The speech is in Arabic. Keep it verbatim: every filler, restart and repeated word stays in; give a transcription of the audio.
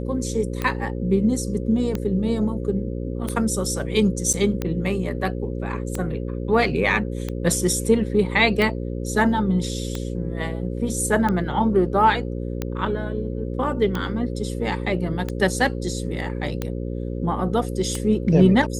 تكونش يتحقق بنسبة مية في المية، ممكن خمسة وسبعين تسعين في المية ده في أحسن الأحوال يعني، بس ستيل في حاجة سنة مش فيش سنة من عمري ضاعت على الفاضي، ما عملتش فيها حاجة، ما اكتسبتش فيها حاجة، ما أضفتش فيه تمام. لنفسي